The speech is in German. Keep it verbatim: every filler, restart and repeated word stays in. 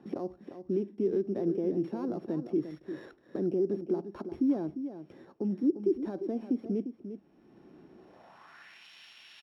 Auch leg dir irgendeinen gelben Schal auf deinen Tisch, ein gelbes Blatt Papier. Umgib dich tatsächlich mit